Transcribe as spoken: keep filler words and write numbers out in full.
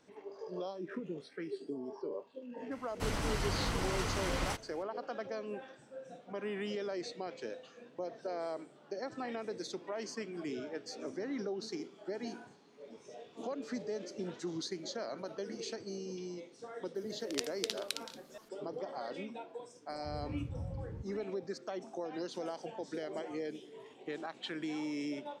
Layo ng space dito. Yung problem with this world so tracks eh. Wala ka talagang marirealize much eh. But um, the F nine hundred is surprisingly, it's a very low seat, very confidence-inducing siya. Madali siya i madali siya i-ride. Ah. Magaan. Um, even with these tight corners, wala akong problema in in actually